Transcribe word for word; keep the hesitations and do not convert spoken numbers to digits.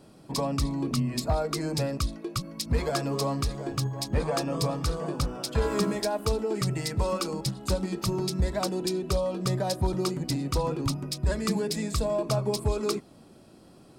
We gon' do this argument. Make I no come, make I no come. Jay, make I follow you the ball. Tell me truth, make I know the doll. Make I follow you the ball. Tell me what is up, I go follow you.